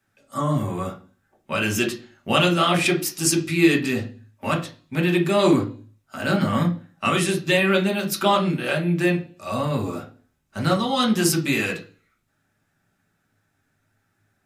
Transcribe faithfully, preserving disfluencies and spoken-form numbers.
Oh, what is it? One of our ships disappeared. What? Where did it go? I don't know. I was just there and then it's gone and then... Oh, another one disappeared.